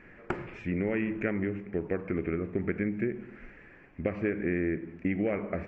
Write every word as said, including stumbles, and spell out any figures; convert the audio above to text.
Si no hay cambios por parte de la autoridad competente, va a ser eh, igual a